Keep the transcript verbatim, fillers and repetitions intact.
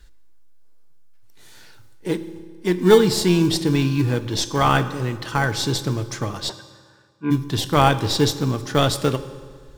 It, it really seems to me you have described an entire system of trust. You've described the system of trust that